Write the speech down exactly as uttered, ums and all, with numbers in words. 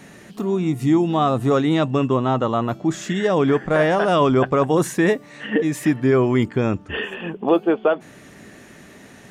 e viu uma violinha abandonada lá na coxia, olhou para ela, olhou para você e se deu o encanto. Você sabe...